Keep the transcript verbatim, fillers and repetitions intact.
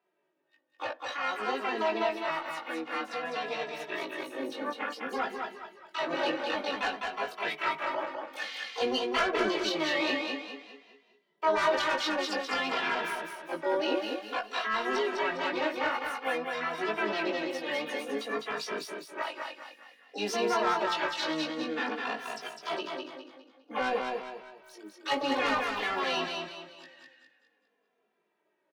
Positive and negative thoughts bring positive and negative experiences into a person's life. I would like you to think that that's pretty comfortable. In the Urban Dictionary, the law of attraction is defined as the belief that positive or negative thoughts bring positive or negative experiences into a person's life. Using the law of attraction you manifest anything. But I think that's fairly